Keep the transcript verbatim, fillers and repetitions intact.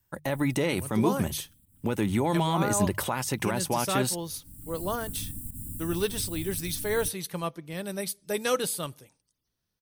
every day from movement. Lunch. Whether your and mom is into classic dress watches. Disciples were at lunch. The religious leaders, these Pharisees, come up again, and they they notice something.